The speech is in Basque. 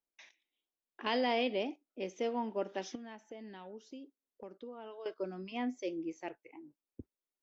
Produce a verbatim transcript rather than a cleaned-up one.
Hala ere, ezegonkortasuna zen nagusi Portugalgo ekonomian zein gizartean.